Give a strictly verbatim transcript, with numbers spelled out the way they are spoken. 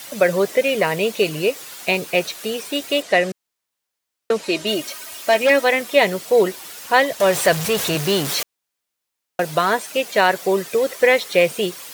बढ़ोतरी लाने के लिए एन एच पी सी के कर्मचारियों के बीच पर्यावरण के अनुकूल फल और सब्जी के बीज और बांस के चारकोल टूथब्रश जैसी